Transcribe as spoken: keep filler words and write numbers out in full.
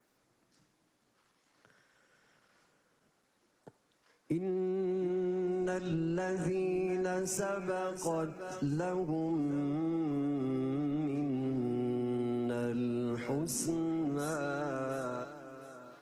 إن الذين سبقت لهم منا الحسنى